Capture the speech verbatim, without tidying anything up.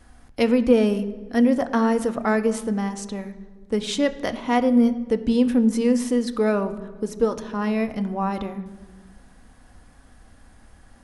Every day, under the eyes of Argus the Master, the ship that had in it the beam from Zeus's grove was built higher and wider.